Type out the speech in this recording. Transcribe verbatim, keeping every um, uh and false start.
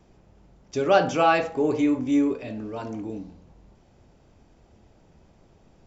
Gerald Drive Goldhill View and Ranggung